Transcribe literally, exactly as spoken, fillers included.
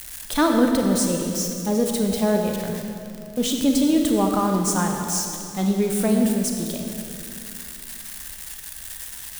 Count looked at Mercedes, as if to interrogate her, but she continued to walk on in silence, and he refrained from speaking.